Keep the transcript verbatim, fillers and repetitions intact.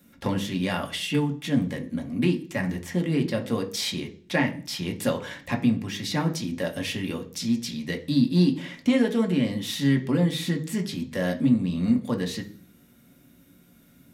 同时也要有修正的能力。这样的策略叫做且战且走，它并不是消极的，而是有积极的意义。第二个重点是，不论是自己的命名或者是